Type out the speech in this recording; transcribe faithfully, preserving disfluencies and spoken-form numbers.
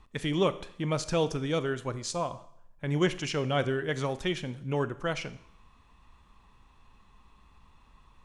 If he looked, he must tell to the others what he saw, and he wished to show neither exaltation nor depression.